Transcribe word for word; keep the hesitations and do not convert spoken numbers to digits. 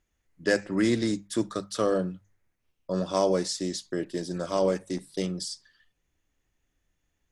that really took a turn on how I see spirit and how I see things